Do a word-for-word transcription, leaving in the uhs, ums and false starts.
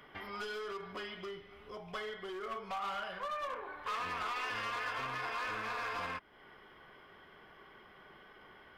Little baby, a baby of mine.